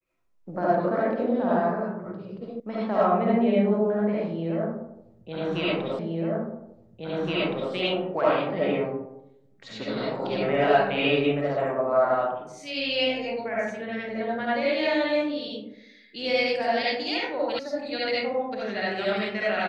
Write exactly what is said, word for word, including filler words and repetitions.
Va a tocar que me lo haga porque es que me estaban vendiendo una tejida en en ciento cincuenta y yo, se me cogiera la tela y me salió más barato. Sí, hay que comprar simplemente los materiales y, y dedicarle el tiempo. Eso es que yo tengo pues relativamente rápido.